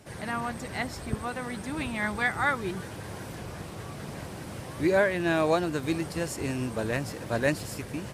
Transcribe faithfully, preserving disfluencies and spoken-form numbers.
And I want to ask you, what are we doing here? Where are we? We are in uh, one of the villages in Valencia, Valencia City.